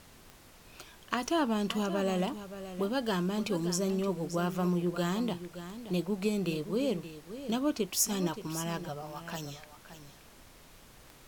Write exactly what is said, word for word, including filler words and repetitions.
Ate abantu abalala bwe bagamba nti omuzannyo ogwo gwava mu Uganda ne gugenda ebweru, nabo tetusaana kumala gabawakanya.